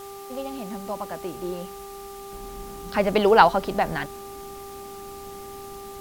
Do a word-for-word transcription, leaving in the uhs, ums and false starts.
นี่ก็ยังเห็นทำตัวปกติดีใครจะไปรู้เหรอว่าเขาคิดแบบนั้น